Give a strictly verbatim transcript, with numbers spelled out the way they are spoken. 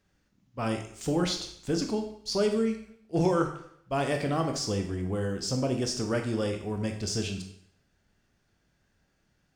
by forced physical slavery or by economic slavery, where somebody gets to regulate or make decisions